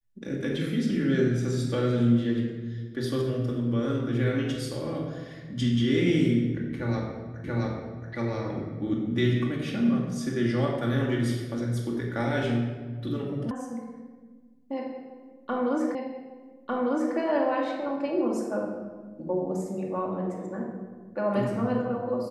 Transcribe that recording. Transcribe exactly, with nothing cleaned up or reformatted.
É, é difícil de ver essas histórias hoje em dia de pessoas montando banda, geralmente é só D J, aquela, aquela, aquela, o, o D- como é que chama? C D J, né? Onde eles fazem a discotecagem, tudo no computador. Nossa, é, a música, a música, eu acho que não tem música boa, assim, igual antes, né? Pelo menos não é do meu gosto.